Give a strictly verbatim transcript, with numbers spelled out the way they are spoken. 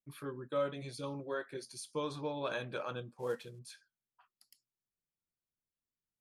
for regarding his own work as disposable and unimportant.